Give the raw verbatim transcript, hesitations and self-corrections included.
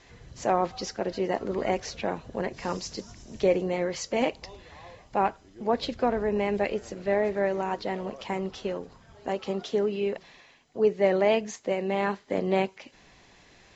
So I've just got to do that little extra when it comes to getting their respect. But what you've got to remember, it's a very, very large animal. It can kill. They can kill you with their legs, their mouth, their neck.